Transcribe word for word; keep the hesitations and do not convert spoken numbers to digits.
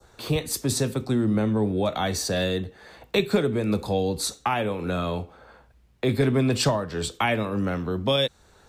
Can't specifically remember what I said. It could have been the Colts. I don't know. It could have been the Chargers. I don't remember. But